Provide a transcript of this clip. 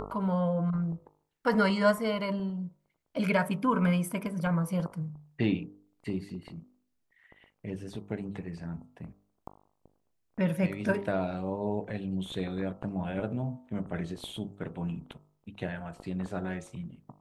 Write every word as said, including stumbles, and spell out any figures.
como, mm, pues no he ido a hacer el, el Grafitour, me diste que se llama, ¿cierto? Sí, sí, sí, sí. Ese es súper interesante. He Perfecto. visitado el Museo de Arte Moderno, que me parece súper bonito y que además tiene sala de cine.